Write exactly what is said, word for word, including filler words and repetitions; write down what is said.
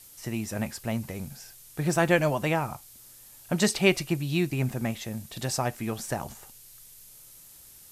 to these unexplained things, because I don't know what they are. I'm just here to give you the information to decide for yourself.